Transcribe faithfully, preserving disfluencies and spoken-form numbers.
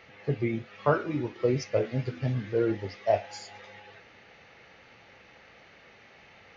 could be partly replaced by independent variables "x".